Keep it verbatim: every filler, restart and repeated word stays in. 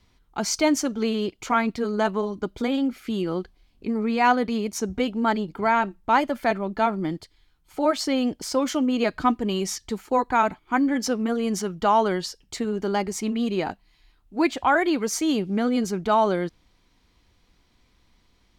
ostensibly trying to level the playing field. In reality, it's a big money grab by the federal government, forcing social media companies to fork out hundreds of millions of dollars to the legacy media, which already receive millions of dollars.